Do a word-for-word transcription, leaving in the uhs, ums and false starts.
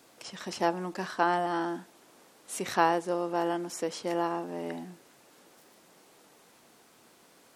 כשחשבנו ככה על השיחה הזו ועל הנושא שלה, ו...